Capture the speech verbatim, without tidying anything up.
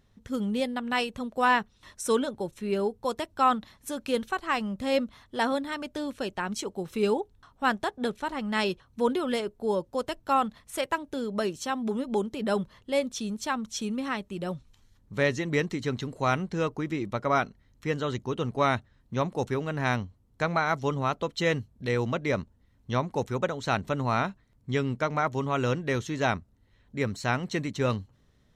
thường niên năm nay thông qua. Số lượng cổ phiếu Cotecon dự kiến phát hành thêm là hơn hai mươi tư phẩy tám triệu cổ phiếu. Hoàn tất đợt phát hành này, vốn điều lệ của Cotecon sẽ tăng từ bảy trăm bốn mươi tư tỷ đồng lên chín trăm chín mươi hai tỷ đồng. Về diễn biến thị trường chứng khoán, thưa quý vị và các bạn, phiên giao dịch cuối tuần qua, nhóm cổ phiếu ngân hàng, các mã vốn hóa top trên đều mất điểm. Nhóm cổ phiếu bất động sản phân hóa, nhưng các mã vốn hóa lớn đều suy giảm. Điểm sáng trên thị trường